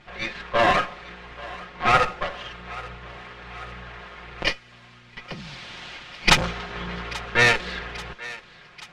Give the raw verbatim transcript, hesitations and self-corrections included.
is called Bharatvarsh. This